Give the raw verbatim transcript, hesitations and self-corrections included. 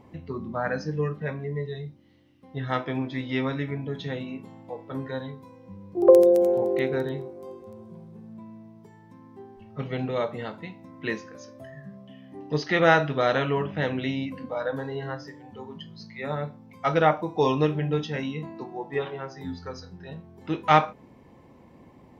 तो दोबारा से लोड फैमिली में जाइए, यहाँ पे मुझे ये वाली विंडो चाहिए, ओपन करें, ओके करें और विंडो आप यहाँ पे प्लेस कर सकते हैं। उसके बाद दोबारा लोड फैमिली, दोबारा मैंने यहाँ से विंडो को चूज किया। अगर आपको कॉर्नर विंडो चाहिए तो वो भी आप यहाँ से यूज कर सकते हैं। तो आप